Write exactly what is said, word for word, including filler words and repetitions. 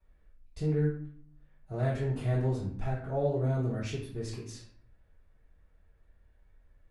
Tinder, a lantern, candles, and packed all around them are ship's biscuits.